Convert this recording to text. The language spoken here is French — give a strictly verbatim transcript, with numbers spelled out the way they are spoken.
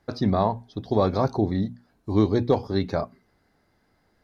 Le bâtiment se trouve à Cracovie, rue Retoryka.